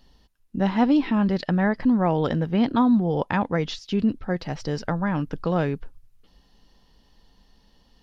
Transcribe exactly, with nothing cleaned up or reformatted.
The heavy-handed American role in the Vietnam War outraged student protesters around the globe.